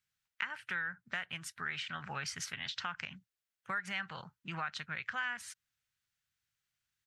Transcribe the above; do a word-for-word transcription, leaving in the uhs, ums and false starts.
after that inspirational voice has finished talking. For example, you watch a great class,